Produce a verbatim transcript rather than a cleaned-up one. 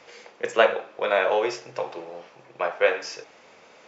it's like when I always talk to my friends